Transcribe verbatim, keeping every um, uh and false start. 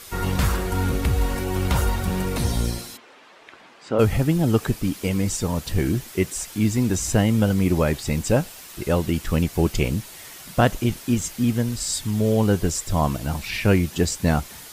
So having a look at the M S R two, it's using the same millimeter wave sensor, the L D twenty-four ten, but it is even smaller this time, and I'll show you just now.